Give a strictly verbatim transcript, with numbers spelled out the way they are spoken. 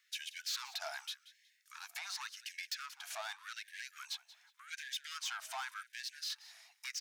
But sometimes, well, it feels like it can be tough to find really great ones. We're with your sponsor, Fiverr Business. It's